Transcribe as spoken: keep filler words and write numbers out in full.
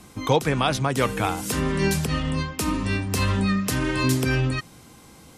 COPE más Mallorca.